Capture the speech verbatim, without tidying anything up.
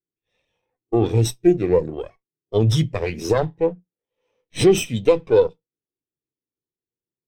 au respect de la loi. On dit par exemple « Je suis d'accord